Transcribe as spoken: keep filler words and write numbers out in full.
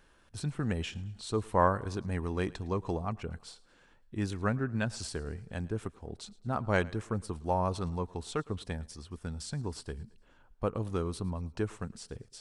This information, so far as it may relate to local objects, is rendered necessary and difficult not by a difference of laws and local circumstances within a single state, but of those among different states.